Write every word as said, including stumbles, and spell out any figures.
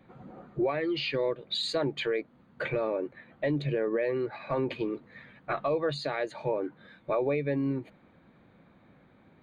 One short-centric clown entered the ring honking an oversized horn while waving